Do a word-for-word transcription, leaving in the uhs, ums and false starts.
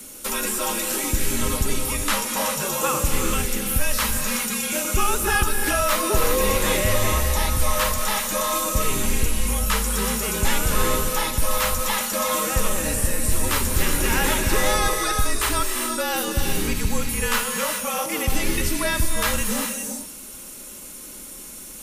Anything that you ever wanted.